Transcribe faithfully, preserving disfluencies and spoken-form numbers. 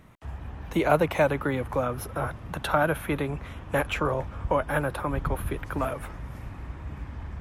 The other category of gloves are the tighter fitting, natural or anatomical fit glove.